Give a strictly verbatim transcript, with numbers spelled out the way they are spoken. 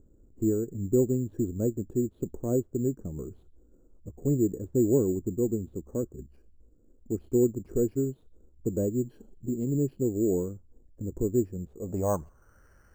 here in buildings whose magnitude surprised the newcomers, acquainted as they were with the buildings of Carthage, were stored the treasures, the baggage, the ammunition of war, and the provisions of the army.